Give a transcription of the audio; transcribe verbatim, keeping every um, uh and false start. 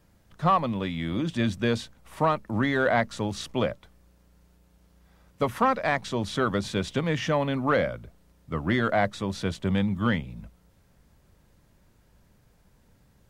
Commonly used is this front-rear axle split. The front axle service system is shown in red, the rear axle system in green.